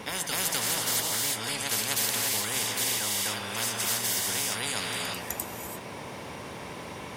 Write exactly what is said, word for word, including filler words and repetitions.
As the, as the world leave the left for it, the, the, the, the, the, the, the, the,